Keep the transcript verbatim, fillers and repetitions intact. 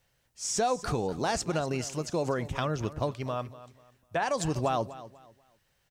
So cool. Last but not least, let's go over encounters with Pokemon. Battles with wild